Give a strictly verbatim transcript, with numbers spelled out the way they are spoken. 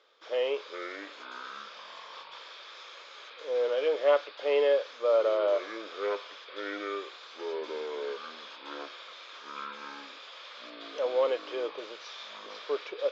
paint. And I didn't have to paint it, but uh, I didn't have to paint it, but uh, I wanted to because it's, it's for a